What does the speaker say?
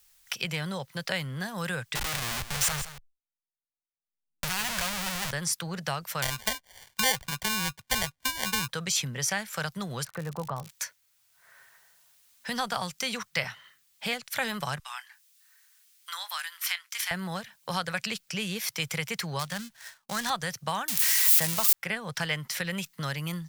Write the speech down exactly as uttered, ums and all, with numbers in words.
I det hun åpnet øynene og rørte på seg. Hver gang hun hadde en stor dag foran seg, våknet hun midt på netten og begynte å bekymre seg for at noe skulle gå galt. Hun hadde alltid gjort det, helt fra hun var barn. Nå var hun femtifem år og hadde vært lykkelig gift i trettito av dem, og hun hadde et barn, den vakre og talentfulle nittenåringen